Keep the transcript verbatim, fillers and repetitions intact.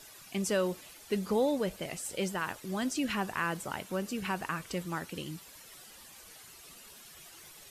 And so the goal with this is that once you have ads live, once you have active marketing,